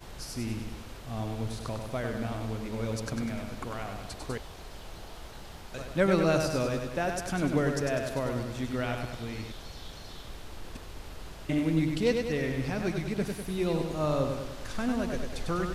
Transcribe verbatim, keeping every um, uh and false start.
see um, which is called Fire Mountain, where the oil is coming out of the ground. It's crazy. Nevertheless, though, it, that's kind of where it's at as far as geographically. And when you get there, you have like you get a feel of kind of like a Turkey.